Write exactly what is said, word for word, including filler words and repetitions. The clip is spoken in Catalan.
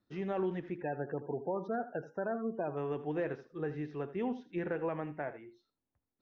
L'original unificada que proposa estarà dotada de poders legislatius i reglamentaris.